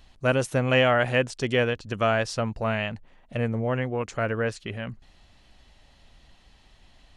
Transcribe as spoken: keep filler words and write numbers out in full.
Let us then lay our heads together to devise some plan, and in the morning we'll try to rescue him."